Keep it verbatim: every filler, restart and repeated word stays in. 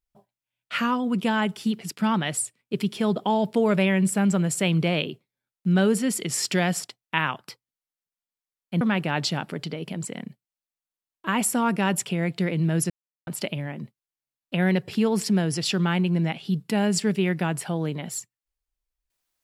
How would God keep his promise if he killed all four of Aaron's sons on the same day? Moses is stressed out. And where my God shot for today comes in. I saw God's character in Moses' response to Aaron. Aaron appeals to Moses, reminding them that he does revere God's holiness.